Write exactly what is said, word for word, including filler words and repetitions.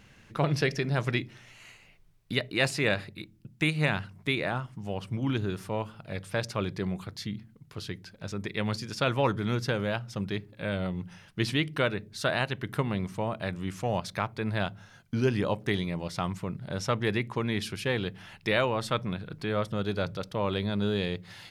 kontekst ind her, fordi jeg, jeg ser, det her, det er vores mulighed for at fastholde et demokrati på sigt. Altså det, jeg må sige, det så alvorligt bliver nødt til at være som det. Øhm, hvis vi ikke gør det, så er det bekymringen for, at vi får skabt den her yderligere opdeling af vores samfund. Altså, så bliver det ikke kun i sociale. Det er jo også sådan, det er også noget af det, der, der står længere nede i,